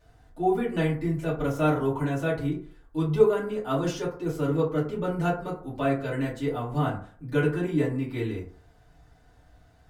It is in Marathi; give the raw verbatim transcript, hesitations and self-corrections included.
कोविड नाईन्टीनचा प्रसार रोखण्यासाठी उद्योगांनी आवश्यक ते सर्व प्रतिबंधात्मक उपाय करण्याचे आव्हान गडकरी यांनी केले.